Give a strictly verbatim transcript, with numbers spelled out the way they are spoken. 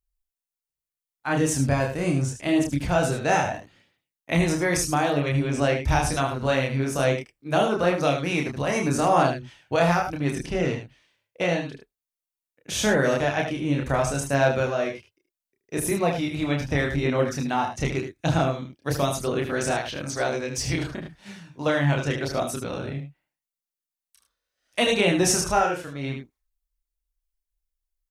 I did some bad things, and it's because of that. And he was very smiley when he was like passing off the blame. He was like, none of the blame's on me. The blame is on what happened to me as a kid. And sure, like I, I get you to process that, but like it seemed like he, he went to therapy in order to not take it, um, responsibility for his actions rather than to learn how to take responsibility. And again, this is clouded for me